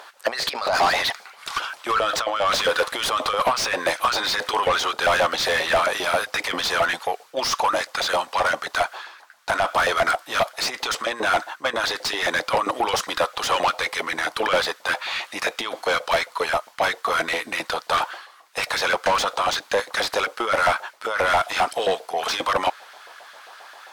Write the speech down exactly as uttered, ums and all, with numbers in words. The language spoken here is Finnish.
Ja mitäs Kimmo tähän aiheeseen? Juuri samoja asioita, että kyllä se on tuo asenne, asenne sen turvallisuuteen ajamiseen ja, ja tekemiseen on niin kuin uskon, että se on parempi tänä päivänä. Ja sitten jos mennään, mennään sit siihen, että on ulosmitattu se oma tekeminen ja tulee sitten niitä tiukkoja paikkoja, paikkoja niin, niin tota, ehkä siellä jopa osataan sitten käsitellä pyörää, pyörää ihan ok. Siinä varmaan